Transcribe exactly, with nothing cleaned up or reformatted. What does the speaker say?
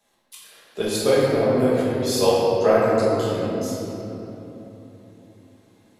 They spoke about Mercury, Sol, dragons and humans.